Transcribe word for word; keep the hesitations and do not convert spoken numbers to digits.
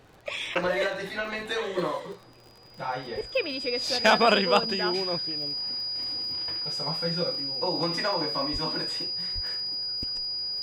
Ma ne arrivati finalmente uno. Dai. Perché mi dice che sono Siamo arrivati seconda? uno finalmente. Questa ma fai i soldi. Oh, continuiamo che fammi i soldi.